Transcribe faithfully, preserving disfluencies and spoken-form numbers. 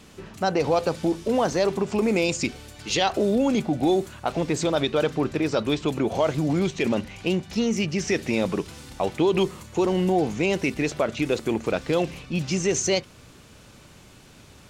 na derrota por um a zero para o Fluminense. Já o único gol aconteceu na vitória por três a dois sobre o Jorge Wilstermann em quinze de setembro. Ao todo, foram noventa e três partidas pelo Furacão e dezessete